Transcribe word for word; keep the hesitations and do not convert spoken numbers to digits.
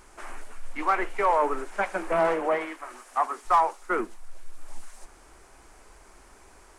He went ashore with a secondary wave of assault troops.